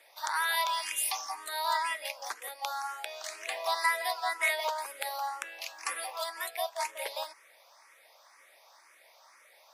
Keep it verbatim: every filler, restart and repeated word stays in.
Hari